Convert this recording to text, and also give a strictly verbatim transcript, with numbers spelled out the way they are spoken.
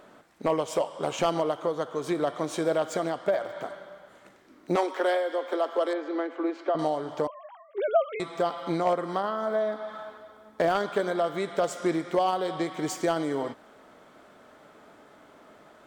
Non lo so, lasciamo la cosa così, la considerazione aperta. Non credo che la Quaresima influisca molto nella vita normale e anche nella vita spirituale dei cristiani oggi.